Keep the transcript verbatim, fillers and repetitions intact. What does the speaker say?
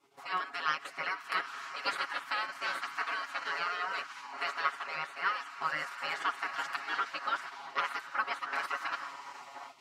de la excelencia y que estas transferencias se están produciendo a día de hoy desde las universidades o desde esos centros tecnológicos a estas propias administraciones.